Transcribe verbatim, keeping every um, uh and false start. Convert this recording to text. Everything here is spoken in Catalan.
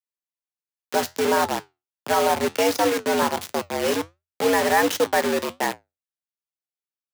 L'estimava, però la riquesa li donava sobre ell una gran superioritat.